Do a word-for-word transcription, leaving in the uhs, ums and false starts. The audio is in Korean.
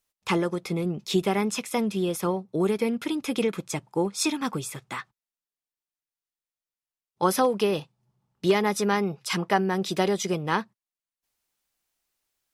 달러구트는 기다란 책상 뒤에서 오래된 프린트기를 붙잡고 씨름하고 있었다. 어서 오게. 미안하지만 잠깐만 기다려주겠나?